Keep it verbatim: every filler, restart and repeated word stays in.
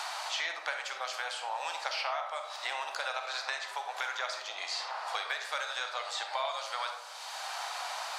partido permitiu que nós tivéssemos uma única chapa e um único candidato a presidente, que foi o companheiro Diácio Diniz. Foi bem diferente do diretório municipal, nós tivemos